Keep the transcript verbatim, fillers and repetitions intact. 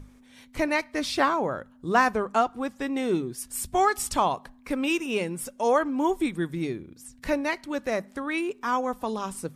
Connect the shower, lather up with the news, sports talk, comedians, or movie reviews. Connect with that three-hour philosophy